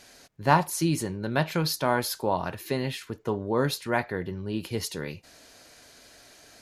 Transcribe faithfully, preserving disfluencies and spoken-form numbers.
That season the MetroStars squad finished with the worst record in league history.